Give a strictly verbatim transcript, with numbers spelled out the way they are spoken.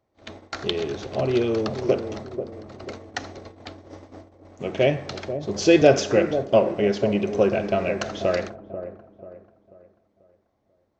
is audio clip. Okay, so let's save that script. Oh, I guess we need to play that down there. Sorry.